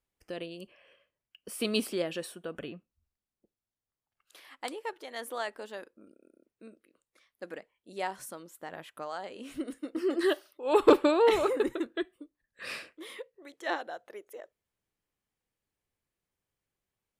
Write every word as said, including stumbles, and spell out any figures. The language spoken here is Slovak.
ktorí si myslia, že sú dobrí. A nechápte na zle, akože... Dobre, ja som stará škola. Vyťahá na tridsať.